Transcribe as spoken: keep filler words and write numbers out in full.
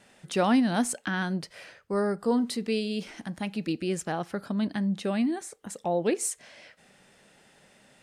joining us, and we're going to be, and thank you B B as well for coming and joining us as always.